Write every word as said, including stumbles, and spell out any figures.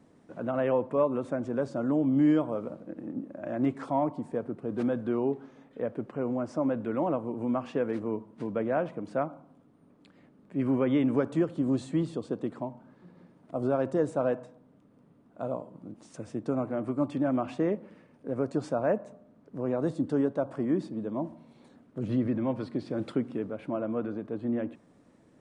Dans l'aéroport de Los Angeles, un long mur, un écran qui fait à peu près deux mètres de haut et à peu près au moins cent mètres de long. Alors vous, vous marchez avec vos, vos bagages comme ça, puis vous voyez une voiture qui vous suit sur cet écran. Alors vous arrêtez, elle s'arrête. Alors ça s'étonne quand même. Vous continuez à marcher, la voiture s'arrête, vous regardez, c'est une Toyota Prius évidemment. Je dis évidemment parce que c'est un truc qui est vachement à la mode aux États-Unis.